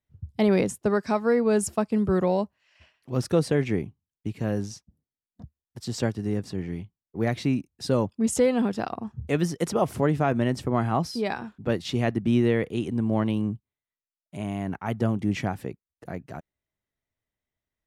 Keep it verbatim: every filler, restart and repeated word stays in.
Anyways, the recovery was fucking brutal. Well, let's go surgery because let's just start the day of surgery. We actually, so... We stayed in a hotel. It was, it's about forty-five minutes from our house. Yeah. But she had to be there eight in the morning and I don't do traffic. I got...